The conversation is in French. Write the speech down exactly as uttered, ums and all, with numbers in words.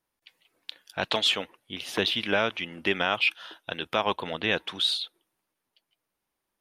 Attention, il s'agit là d'une démarche à ne pas recommander à tous.